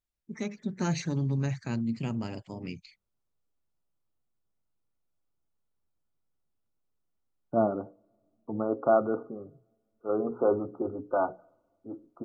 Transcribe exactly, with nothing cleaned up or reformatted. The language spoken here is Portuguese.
O que é que tu tá achando do mercado de trabalho atualmente? Cara, o mercado, assim, eu enxergo que ele tá, que